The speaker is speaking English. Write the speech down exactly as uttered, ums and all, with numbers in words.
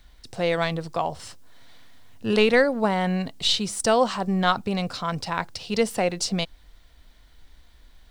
play a round of golf. Later, when she still had not been in contact, he decided to make